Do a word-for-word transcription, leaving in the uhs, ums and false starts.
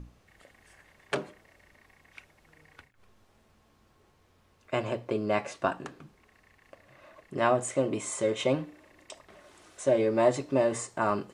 and hit the next button. Now it's going to be searching. So your magic mouse um,